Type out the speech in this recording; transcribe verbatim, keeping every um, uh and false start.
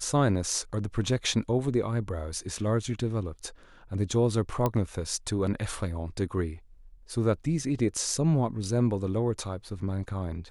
Sinus, or the projection over the eyebrows, is largely developed, and the jaws are prognathous to an effrayant degree, so that these idiots somewhat resemble the lower types of mankind.